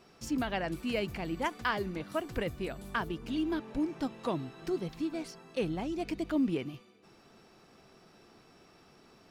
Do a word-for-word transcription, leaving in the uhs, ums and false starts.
Máxima garantía y calidad al mejor precio. Aviclima punto com. Tú decides el aire que te conviene.